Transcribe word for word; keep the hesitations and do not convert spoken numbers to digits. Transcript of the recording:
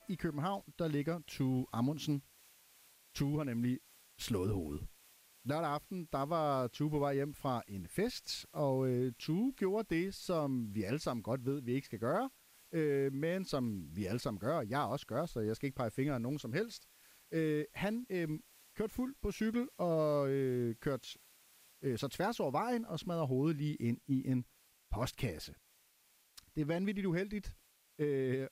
i København, der ligger Tue Amundsen. Tue har nemlig slået hovedet. Lørdag aften, der var Tue på vej hjem fra en fest, og øh, Tue gjorde det, som vi alle sammen godt ved, vi ikke skal gøre, øh, men som vi alle sammen gør, og jeg også gør, så jeg skal ikke pege fingre af nogen som helst. Øh, han øh, kørte fuld på cykel og øh, kørte øh, så tværs over vejen og smadrede hovedet lige ind i en postkasse. Det er vanvittigt uheldigt, øh,